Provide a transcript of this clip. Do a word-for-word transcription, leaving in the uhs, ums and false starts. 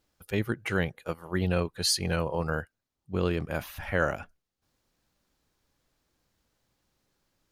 the favorite drink of Reno casino owner William F. Harrah.